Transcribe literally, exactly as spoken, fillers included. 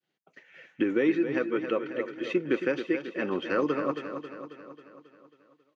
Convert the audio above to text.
De wijzen hebben dat expliciet bevestigd in ons heldere advies.